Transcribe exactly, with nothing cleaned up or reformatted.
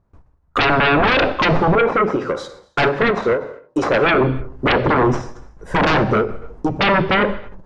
Con Leonor concibió seis hijos: Alfonso, Isabel, Beatriz, Ferrante, Hipólito